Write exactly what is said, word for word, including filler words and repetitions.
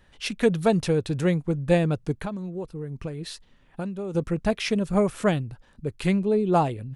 she could venture to drink with them at the common watering place, under the protection of her friend, the kingly lion.